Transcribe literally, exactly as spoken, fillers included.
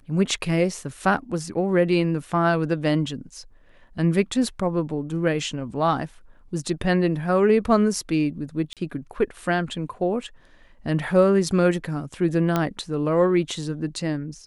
in which case the fat was already in the fire with a vengeance, and Victor's probable duration of life was dependent wholly upon the speed with which he could quit Frampton Court and hurl his motor car through the night to the lower reaches of the Thames.